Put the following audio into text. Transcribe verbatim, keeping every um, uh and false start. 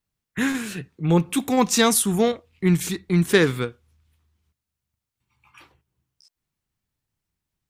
Mon tout contient souvent une, fi- une fève.